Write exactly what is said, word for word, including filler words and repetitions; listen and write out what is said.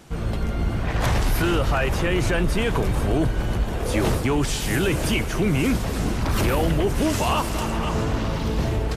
四海天山皆拱伏，九幽十类尽出名，妖魔伏法。